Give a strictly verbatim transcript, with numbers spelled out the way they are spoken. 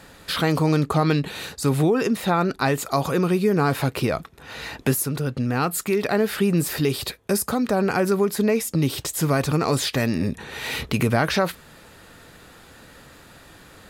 Einschränkungen kommen, sowohl im Fern- als auch im Regionalverkehr. Bis zum dritten März gilt eine Friedenspflicht. Es kommt dann also wohl zunächst nicht zu weiteren Ausständen. Die Gewerkschaft